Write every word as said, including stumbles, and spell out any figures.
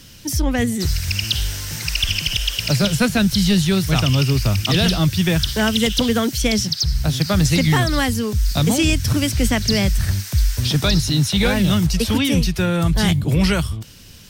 Son, vas-y. Ah, ça, ça c'est un petit ziozio, ça. Ouais, c'est un oiseau, ça. Un, là, pi- un pivert. Alors, vous êtes tombé dans le piège. Ah, je sais pas, mais c'est C'est aigu, pas un oiseau. Ah bon? Essayez de trouver ce que ça peut être. Je sais pas, une, une cigogne. Ouais, non, une petite Écoutez. souris, une petite, euh, un petit ouais. rongeur.